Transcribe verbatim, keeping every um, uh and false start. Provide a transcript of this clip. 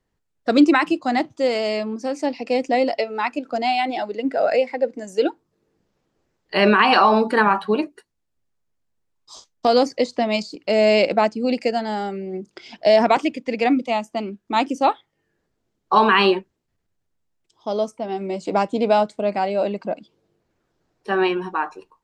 طب انتي معاكي قناة آه، مسلسل حكاية ليلى، آه، معاكي القناة يعني او اللينك او اي حاجة بتنزله؟ آه، معايا، اه ممكن ابعتهولك. خلاص قشطة ماشي، آه، ابعتيهولي كده انا. م، آه، هبعتلك التليجرام بتاعي، استني معاكي صح؟ اه معايا. خلاص تمام ماشي، ابعتيلي بقى واتفرج عليه واقولك رأيي. تمام، هبعتلك.